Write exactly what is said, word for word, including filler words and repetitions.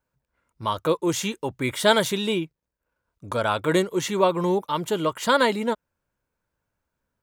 म्हाका अशी अपेक्षा नाशिल्ली. घराकडेन अशी वागणूक आमच्या लक्षांत आयली ना.